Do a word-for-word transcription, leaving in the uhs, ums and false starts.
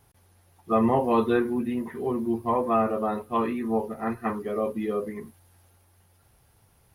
و ما قادر بودیم که الگوها و روندهایی واقعاً همگرا بیابیم